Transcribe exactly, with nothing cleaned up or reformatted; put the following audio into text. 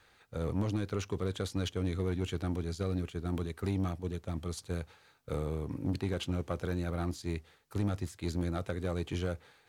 Možno je trošku predčasné ešte o nich hovoriť, určite tam bude zeleň, určite tam bude klíma, bude tam proste mitigačné opatrenia v rámci klimatických zmien a tak ďalej. Čiže